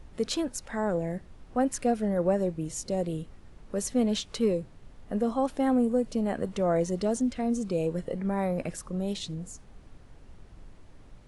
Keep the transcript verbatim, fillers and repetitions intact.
The chintz parlor, once Governor Weatherby's study, was finished too, and the whole family looked in at the doors a dozen times a day with admiring exclamations.